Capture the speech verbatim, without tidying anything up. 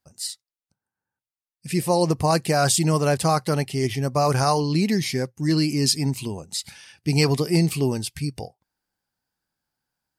If you follow the podcast, you know that I've talked on occasion about how leadership really is influence, being able to influence people.